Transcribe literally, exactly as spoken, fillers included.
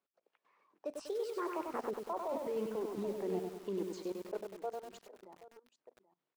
De tsiismakker hat in pop-up winkel iepene yn it sintrum fan Amsterdam.